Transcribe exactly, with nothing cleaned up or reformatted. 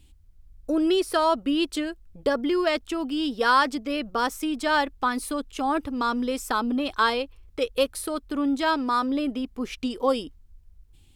उन्नी सौ बीह् च, डब्ल्यू.एच.ओ. गी याज दे बासी ज्हार पंज सौ चौंठ मामले सामनै आए ते इक सौ त्रुंजा मामलें दी पुश्टी होई।